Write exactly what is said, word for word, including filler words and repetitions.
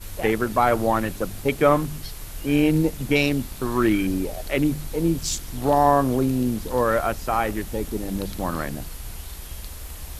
favored by one. It's a pick'em in game three. Any any strong leans or a side you're taking in this one right now?